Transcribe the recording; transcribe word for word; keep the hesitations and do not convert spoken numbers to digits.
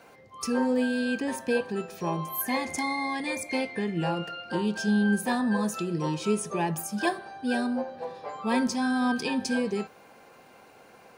Two little speckled frogs sat on a speckled log, eating some most delicious grubs. Yum, yum. One jumped into the